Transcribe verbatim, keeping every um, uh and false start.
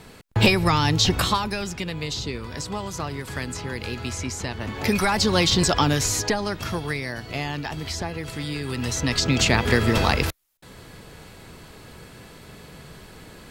Hey, Ron, Chicago's gonna miss you, as well as all your friends here at A B C seven. Congratulations on a stellar career, and I'm excited for you in this next new chapter of your life.